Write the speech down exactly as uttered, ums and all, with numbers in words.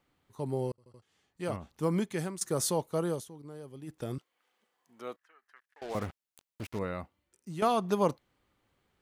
kom och, ja, ja, det var mycket hemska saker jag såg när jag var liten. Det var tuffa år, förstår jag. Ja, det var